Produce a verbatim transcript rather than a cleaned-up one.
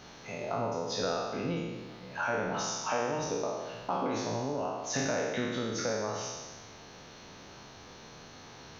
えー、Amazon セラーアプリに入れます入れますというか、アプリそのものは世界共通で使えます。